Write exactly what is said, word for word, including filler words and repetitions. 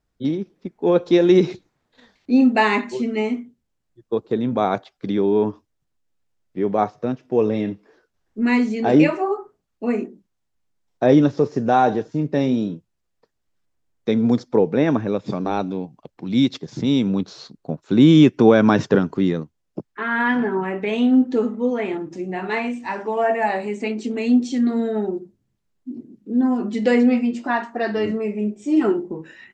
E ficou aquele, Embate, né? ficou aquele embate, criou, criou bastante polêmica. Imagino. Aí, Eu vou. Oi. aí na sua cidade, assim, tem, tem muitos problemas relacionados à política, assim, muitos conflitos, ou é mais tranquilo? Ah, não, é bem turbulento. Ainda mais agora, recentemente, no, no, de dois mil e vinte e quatro para dois mil e vinte e cinco.